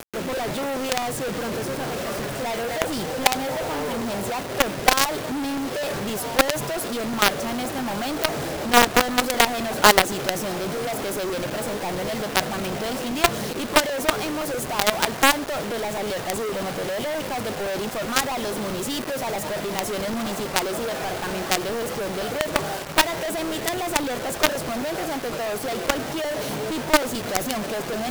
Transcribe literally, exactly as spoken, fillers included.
por las lluvias y de pronto sus afectaciones. Claro que sí, planes de contingencia totalmente dispuestos y en marcha en este momento. No podemos ser ajenos a la situación de lluvias que se viene presentando en el departamento del Quindío y por eso hemos estado al tanto de las alertas hidrometeorológicas, de poder informar a los municipios, a las coordinaciones municipales y departamental de gestión del riesgo, para que se emitan las alertas correspondientes, ante todo si hay cualquier tipo de situación que estén